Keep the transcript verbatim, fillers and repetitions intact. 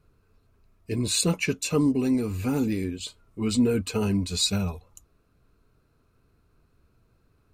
In such a tumbling of values was no time to sell.